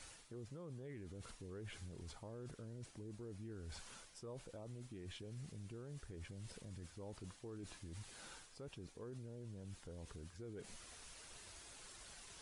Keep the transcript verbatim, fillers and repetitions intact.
It was no negative exploration, it was hard, earnest labor of years, self-abnegation, enduring patience, and exalted fortitude, such as ordinary men fail to exhibit.